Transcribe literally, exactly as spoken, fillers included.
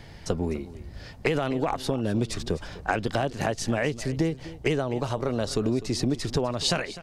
sabwi ciidan uga cabsoonaa ma jirto Cabdi Qaadir Xaaji Ismaaciil Tirde ciidan uga habrana soo dhaweetiisa ma jirto waana sharci